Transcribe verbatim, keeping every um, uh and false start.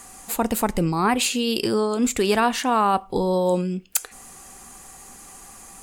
foarte, foarte mari și, uh, nu știu, era așa... Uh,